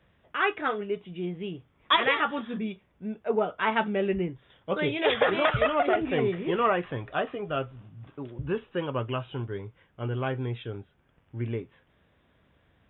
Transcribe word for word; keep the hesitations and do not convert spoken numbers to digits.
I can't relate to Jay-Z. And I, I happen to be, well, I have melanin. Okay, so, you know, you know, you know what I think? You know what I think? I think that this thing about Glastonbury and the Live Nations relate.